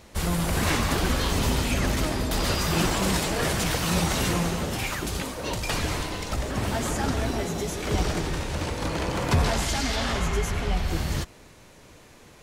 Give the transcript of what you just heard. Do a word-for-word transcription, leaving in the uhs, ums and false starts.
A summoner has disconnected. A summoner has disconnected.